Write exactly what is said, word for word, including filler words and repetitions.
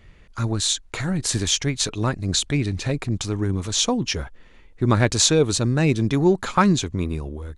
I was carried through the streets at lightning speed and taken to the room of a soldier, whom I had to serve as a maid and do all kinds of menial work.